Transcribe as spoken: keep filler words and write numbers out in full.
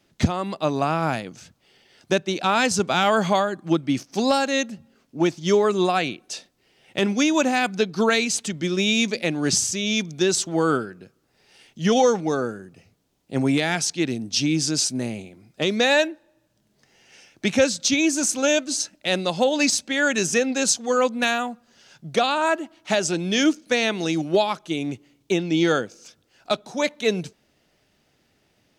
come alive, that the eyes of our heart would be flooded with your light, and we would have the grace to believe and receive this word, your word, and we ask it in Jesus' name. Amen? Because Jesus lives and the Holy Spirit is in this world now, God has a new family walking in the earth, a quickened